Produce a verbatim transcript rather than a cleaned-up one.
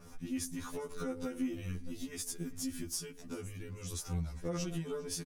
Есть нехватка доверия, есть дефицит доверия между странами. Также генеральный секретарь